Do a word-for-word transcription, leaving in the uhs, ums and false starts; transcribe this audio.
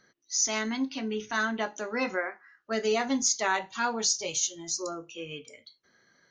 Salmon can be found up the river where the Evenstad Power Station is located.